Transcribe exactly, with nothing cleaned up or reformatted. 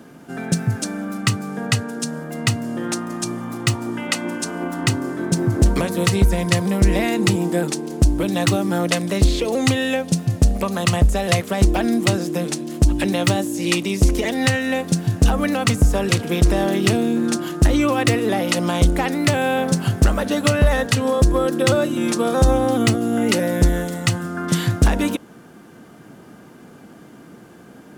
But to this time, them no let me go. When I go out, them they show me love. But my matter like right band was there. I never see this kind of love. I will not be solid without you. Now you are the light in my candle. From a jiggle let you open the evil, yeah.